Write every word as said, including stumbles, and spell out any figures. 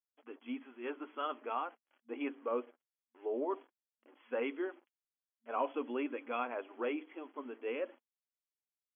that Jesus is the Son of God, that He is both Lord and Savior, and also believe that God has raised Him from the dead,